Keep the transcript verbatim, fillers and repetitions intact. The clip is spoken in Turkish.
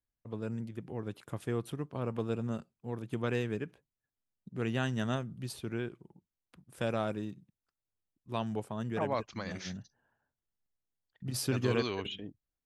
Arabalarını gidip oradaki kafeye oturup arabalarını oradaki baraya verip böyle yan yana bir sürü Ferrari, Lambo falan Hava görebilirsin atmaya. yan yana. Bir sürü Ya doğru da o görebilirim. şey.